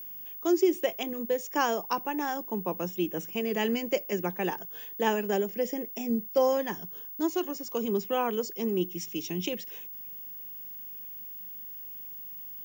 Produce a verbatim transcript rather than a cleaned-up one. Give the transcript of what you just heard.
Consiste en un pescado apanado con papas fritas. Generalmente es bacalao. La verdad lo ofrecen en todo lado. Nosotros escogimos probarlos en Mickey's Fish and Chips.